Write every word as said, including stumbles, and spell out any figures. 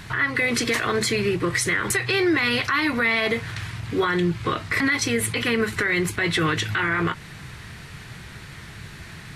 I'm going to get on to the books now. So in May, I read one book, and that is A Game of Thrones by George R R. Martin.